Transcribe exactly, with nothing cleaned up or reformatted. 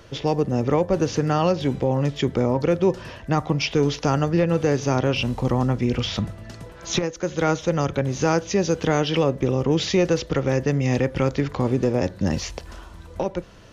Slobodna Evropa da se nalazi u bolnici u Beogradu nakon što je ustanovljeno da je zaražen koronavirusom. Svjetska zdravstvena organizacija zatražila od Bjelorusije da sprovede mjere protiv kovid devetnaest. Opet